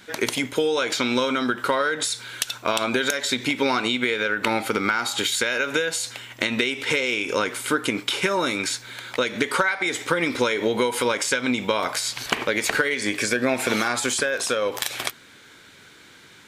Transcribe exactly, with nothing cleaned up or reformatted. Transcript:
If you pull like some low numbered cards, um, there's actually people on eBay that are going for the master set of this, and they pay like freaking killings. Like the crappiest printing plate will go for like seventy bucks. Like it's crazy because they're going for the master set. So